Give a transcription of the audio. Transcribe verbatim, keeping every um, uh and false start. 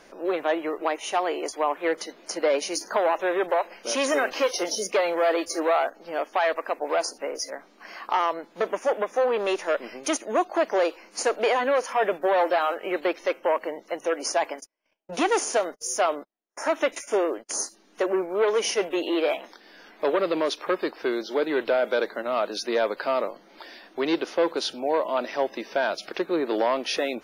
We invited your wife, Shelley, as well here to, today. She's the co-author of your book. That's she's in her kitchen. She's getting ready to, uh, you know, fire up a couple recipes here. Um, but before before we meet her, mm-hmm. just real quickly, so I know it's hard to boil down your big, thick book in, in thirty seconds. Give us some, some perfect foods that we really should be eating. Well, one of the most perfect foods, whether you're diabetic or not, is the avocado. We need to focus more on healthy fats, particularly the long-chain